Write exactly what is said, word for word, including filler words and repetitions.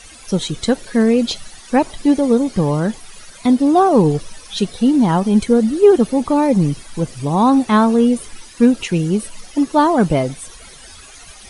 So she took courage, crept through the little door, and lo! she came out into a beautiful garden with long alleys, fruit trees, and flower beds.